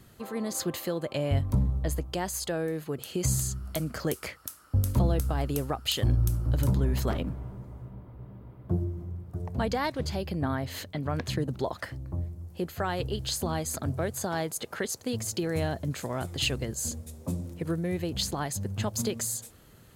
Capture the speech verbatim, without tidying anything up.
Savouriness would fill the air as the gas stove would hiss and click, followed by the eruption of a blue flame. My dad would take a knife and run it through the block. He'd fry each slice on both sides to crisp the exterior and draw out the sugars. He'd remove each slice with chopsticks,